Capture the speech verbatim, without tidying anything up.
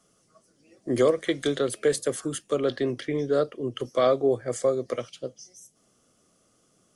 Yorke gilt als bester Fußballer, den Trinidad und Tobago hervorgebracht hat.